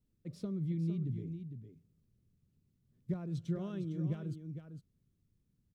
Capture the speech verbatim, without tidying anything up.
like some of you need to be. God is drawing you, and God is